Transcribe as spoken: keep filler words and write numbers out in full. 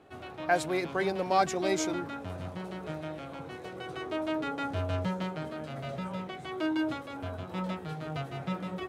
as we bring in the modulation.